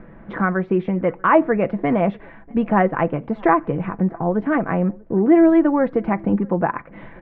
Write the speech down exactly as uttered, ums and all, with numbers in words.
conversation that I forget to finish because I get distracted. It happens all the time. I am literally the worst at texting people back.